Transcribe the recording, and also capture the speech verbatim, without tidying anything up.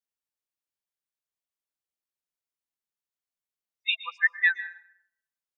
Sim, com certeza.